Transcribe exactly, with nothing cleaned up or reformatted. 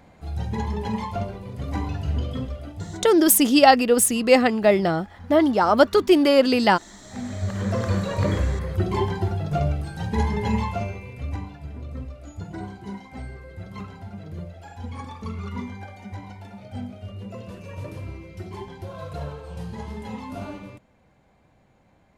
ಇಷ್ಟೊಂದು ಸಿಹಿಯಾಗಿರೋ ಸೀಬೆ ಹಣ್ಣ್‌ಗಳ್ನ ನಾನ್ ಯಾವತ್ತೂ ತಿಂದೇ ಇರ್ಲಿಲ್ಲ.